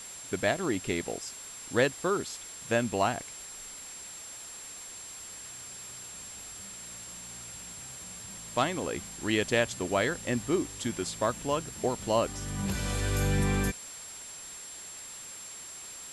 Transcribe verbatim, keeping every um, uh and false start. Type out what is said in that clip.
The battery cables, red first, then black. Finally, reattach the wire and boot to the spark plug or plugs.